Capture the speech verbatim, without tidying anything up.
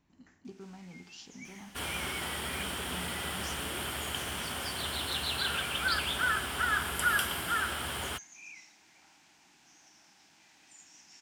diploma in education.